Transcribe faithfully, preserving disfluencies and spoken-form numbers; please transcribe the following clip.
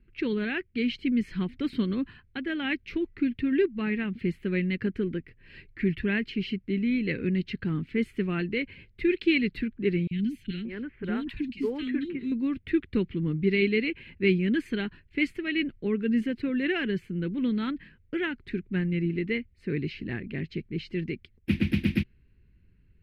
olarak geçtiğimiz hafta sonu Adelaide Çok Kültürlü Bayram Festivali'ne katıldık. Kültürel çeşitliliğiyle öne çıkan festivalde Türkiye'li Türklerin yanı sıra, yanı sıra Doğu Türkistan'da Türkistan, Uygur Türk toplumu bireyleri ve yanı sıra festivalin organizatörleri arasında bulunan Irak Türkmenleriyle de söyleşiler gerçekleştirdik.